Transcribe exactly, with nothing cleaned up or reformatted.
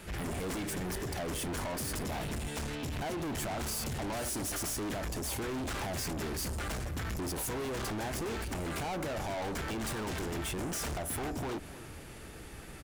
and heavy transportation costs today. Able trucks are licensed to seat up to three passengers. These are fully automatic and cargo hold internal dimensions are four point